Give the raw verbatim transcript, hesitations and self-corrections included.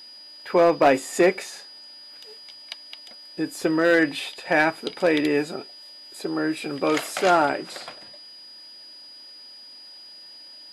twelve by six. It's submerged, half the plate is submerged on both sides.